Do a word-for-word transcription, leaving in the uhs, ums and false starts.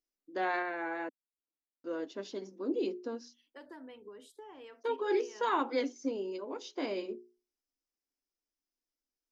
Da Blunt, eu achei eles bonitos. Eu também gostei. Eu São queria... cores sóbrias, assim, eu gostei.